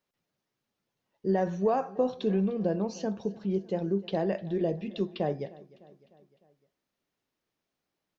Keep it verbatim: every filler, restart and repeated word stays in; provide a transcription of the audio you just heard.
La voie porte le nom d'un ancien propriétaire local de la butte aux Cailles.